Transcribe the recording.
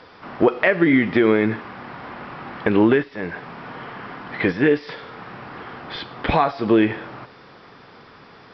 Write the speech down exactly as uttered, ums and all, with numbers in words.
whatever you're doing and listen, because this is possibly